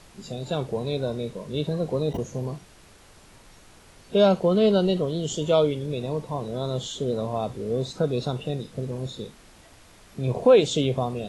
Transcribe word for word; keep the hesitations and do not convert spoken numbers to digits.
以前像国内的那种，你以前在国内读书吗？对啊，国内的那种应试教育，你每年会考同样的试的话，比如特别像偏理科的东西，你会是一方面，